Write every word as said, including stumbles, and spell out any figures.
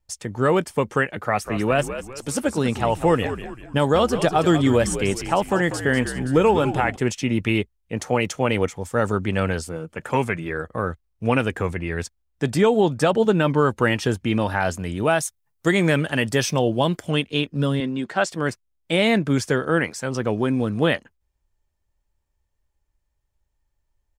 to grow its footprint across the U S, specifically in California. Now, relative to other U S states, California experienced little impact to its G D P in twenty twenty, which will forever be known as the, the COVID year, or one of the COVID years. The deal will double the number of branches B M O has in the U S, bringing them an additional one point eight million new customers and boost their earnings. Sounds like a win-win-win.